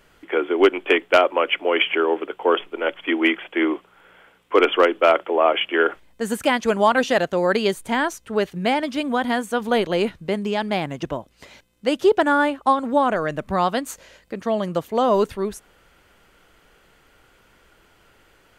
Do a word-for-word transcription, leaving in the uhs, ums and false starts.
because it wouldn't take that much moisture over the course of the next few weeks to put us right back to last year. The Saskatchewan Watershed Authority is tasked with managing what has of lately been the unmanageable. They keep an eye on water in the province, controlling the flow through